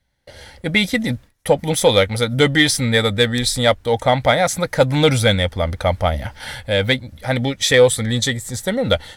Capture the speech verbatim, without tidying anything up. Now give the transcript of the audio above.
Ya bir iki değil. Toplumsal olarak mesela De Beers'in ya da De Beers'in yaptığı o kampanya aslında kadınlar üzerine yapılan bir kampanya. Ee, ve hani bu şey olsun, linçe gitsin istemiyorum da